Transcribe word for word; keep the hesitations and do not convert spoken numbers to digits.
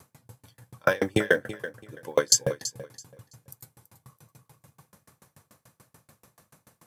I am here, here, the boy said.